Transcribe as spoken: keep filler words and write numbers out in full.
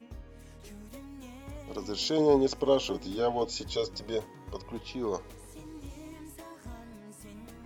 Разрешения не спрашивают. Я вот сейчас тебе подключила.